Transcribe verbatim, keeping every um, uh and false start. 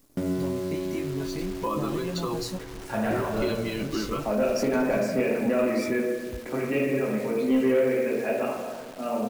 by the little Kiamu River. 好的，非常感谢童彪律师抽时间接受美国 T V B 的采访。呃